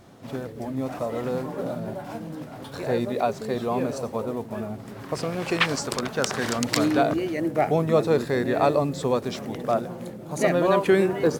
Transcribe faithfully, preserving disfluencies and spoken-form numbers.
که بنیاد قراره خیری از خیریه هم استفاده بکنن. خواستم ببینم که این استفاده که از خیریه ها میکنن یعنی بنیادهای خیریه الان صحبتش بود. بله خواستم ببینم که این